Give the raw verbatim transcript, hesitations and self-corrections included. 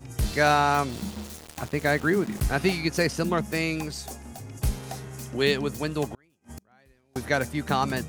Um, I think I agree with you. I think you could say similar things with with Wendell Green, right? We've got a few comments